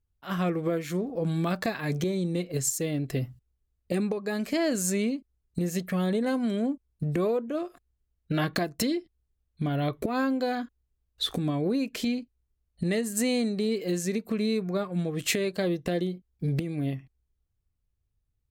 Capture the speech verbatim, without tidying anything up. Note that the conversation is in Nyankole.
aha rubaju omu maka againe esente. Emboga nk'ezi nizitwariramu doodo, nakati, marakwanga, sukuma wiki n'ezindi eziri kuriibwa omu bicweka bitari bimwe.